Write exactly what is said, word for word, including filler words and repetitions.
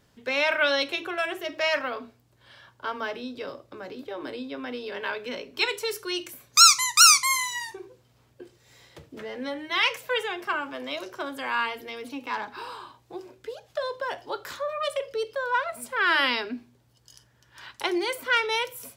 Perro, ¿de qué color es el perro? Amarillo, amarillo, amarillo, amarillo. And I would get, give it two squeaks. Then the next person would come up and they would close their eyes and they would take out a, oh, Pito, but what color was it Pito last time? And this time it's